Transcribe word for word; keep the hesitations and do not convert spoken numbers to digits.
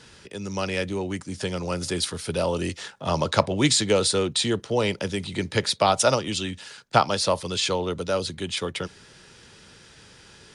in the money. I do a weekly thing on Wednesdays for Fidelity um, a couple weeks ago. So to your point, I think you can pick spots. I don't usually pat myself on the shoulder, but that was a good short term.